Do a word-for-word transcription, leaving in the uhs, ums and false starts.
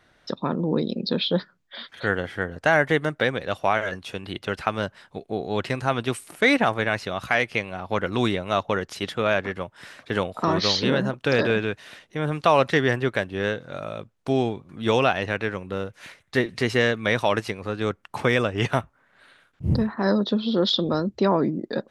喜欢露营，就是是的，是的，但是这边北美的华人群体，就是他们，我我我听他们就非常非常喜欢 hiking 啊，或者露营啊，或者骑车呀、这种这种啊，活动，因为他是，们对对对，对，因为他们到了这边就感觉呃不游览一下这种的这这些美好的景色就亏了一样。对，还有就是什么钓鱼，